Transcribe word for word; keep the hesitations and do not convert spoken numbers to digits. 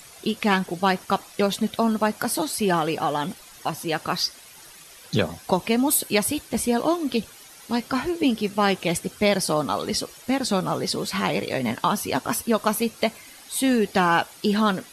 ikään kuin vaikka, jos nyt on vaikka sosiaalialan asiakas Joo. kokemus, ja sitten siellä onkin vaikka hyvinkin vaikeasti persoonallisu- persoonallisuushäiriöinen asiakas, joka sitten syytää ihan